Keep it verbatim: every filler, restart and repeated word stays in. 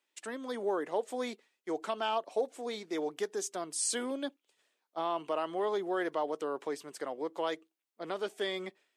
Extremely worried. Hopefully he'll come out. Hopefully they will get this done soon. Um, but I'm really worried about what the replacement's going to look like. Another thing